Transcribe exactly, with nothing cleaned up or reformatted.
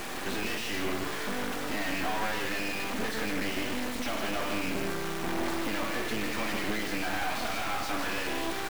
there's an issue, and already then it's going to be jumping up in, you know, fifteen to twenty degrees in the house on a hot summer day.